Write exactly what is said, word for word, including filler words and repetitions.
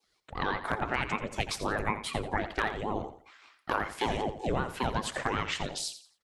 Well, I could imagine it takes longer to break that wall. I feel you won't feel this crashes.